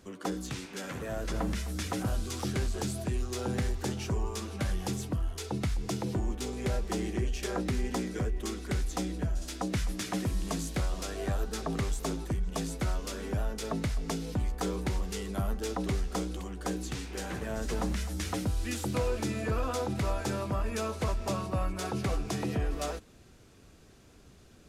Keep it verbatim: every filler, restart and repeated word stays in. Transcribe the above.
Только тебя рядом, на душе застыла эта черная тьма. Буду я беречь, оберегать только тебя. Ты мне стала ядом, просто ты мне стала ядом. Никого не надо, только, только тебя рядом. История твоя моя попала на черные лад.